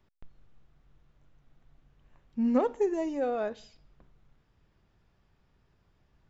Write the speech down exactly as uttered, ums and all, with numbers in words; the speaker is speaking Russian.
ну ты даешь